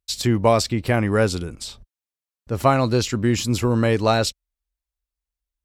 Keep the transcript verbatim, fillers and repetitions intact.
to Bosque County residents. The final distributions were made last